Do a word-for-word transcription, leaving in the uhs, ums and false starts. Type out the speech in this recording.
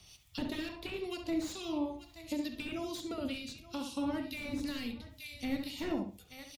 adapting what they saw in the Beatles movies A Hard Day's Night and Help.